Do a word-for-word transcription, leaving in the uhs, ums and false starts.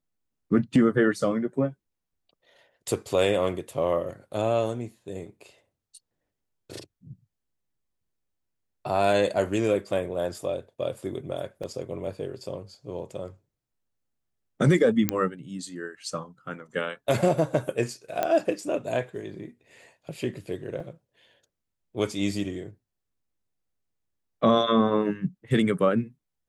What do you have a favorite song to play? To play on guitar. Uh, let me think. I I really like playing Landslide by Fleetwood Mac. That's like one of my favorite songs of all time. I think I'd be more of an easier song kind of guy. It's uh, it's not that crazy. I'm sure you can figure it out. What's easy to you? Um, hitting a button.